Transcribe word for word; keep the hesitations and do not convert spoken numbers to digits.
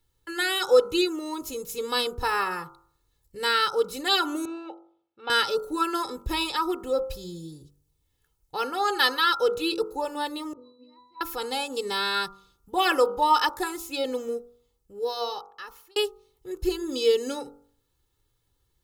na odi mu tintiman pa na ogina mu ma ekuo no mpan ahodo pii. Ono na na odi ekuo no anim afana nyina bọọlụ bọ akansie no mu wo afi mpem mienu